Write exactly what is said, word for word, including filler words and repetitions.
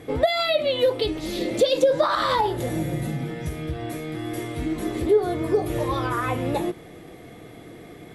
Maybe you can change your mind. You're gone.